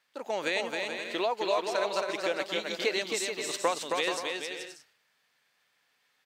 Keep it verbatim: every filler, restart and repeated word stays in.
Outro convênio, convênio que logo, logo estaremos aplicando aqui e queremos, nos próximos meses,